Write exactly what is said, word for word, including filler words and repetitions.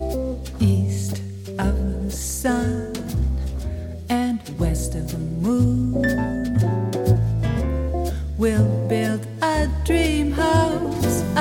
East of the sun and west of the moon, we'll build a dream house.